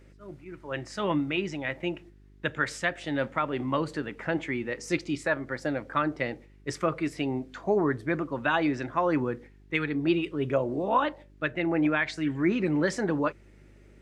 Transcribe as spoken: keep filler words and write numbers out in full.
So beautiful and so amazing. I think the perception of probably most of the country that sixty-seven percent of content is focusing towards biblical values in Hollywood, they would immediately go, what? But then when you actually read and listen to what